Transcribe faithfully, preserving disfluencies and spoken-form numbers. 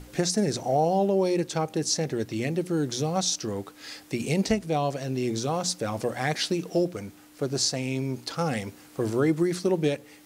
Piston is all the way to top dead center. At the end of your exhaust stroke, the intake valve and the exhaust valve are actually open for the same time, for a very brief little bit,